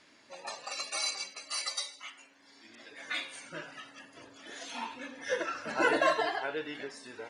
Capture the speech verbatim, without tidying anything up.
How did he just do that?